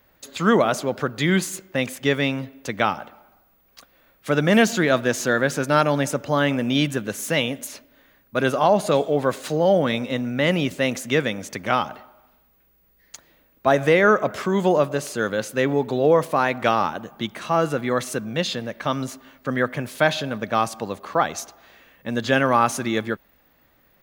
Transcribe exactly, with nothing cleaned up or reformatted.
through us will produce thanksgiving to God. For the ministry of this service is not only supplying the needs of the saints, but is also overflowing in many thanksgivings to God. By their approval of this service, they will glorify God because of your submission that comes from your confession of the gospel of Christ and the generosity of your